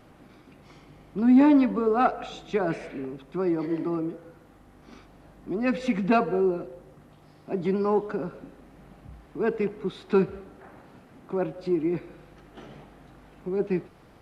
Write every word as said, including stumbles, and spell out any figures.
Но я не была счастлива в твоем доме. Мне всегда было одиноко в этой пустой квартире, в этой